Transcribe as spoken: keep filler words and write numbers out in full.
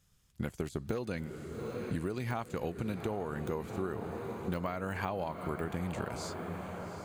And if there's a building, you really have to open a door and go through, no matter how awkward or dangerous.